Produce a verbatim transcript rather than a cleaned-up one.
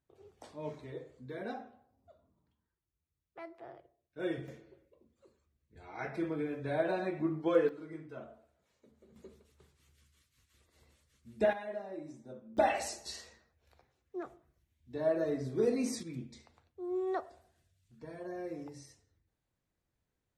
Okay. Dada? Bad boy. Hey. ಯಾಕೆ ಮಗನೇ ಡ್ಯಾಡಾನೇ good bye ಎಲ್ರಿಗಿಂತ. Dada is the best. No. Dada is very sweet. No. Dada is